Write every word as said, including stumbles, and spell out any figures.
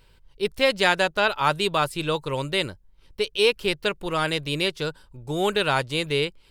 इत्थै जैदातर आदिबासी लोक रौंह्‌दे न, ते एह् खेतर पुराने दिनें च गोंड राजें दे